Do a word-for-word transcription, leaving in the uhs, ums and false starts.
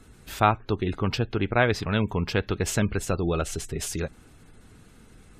il fatto che il concetto di privacy non è un concetto che è sempre stato uguale a se stessi.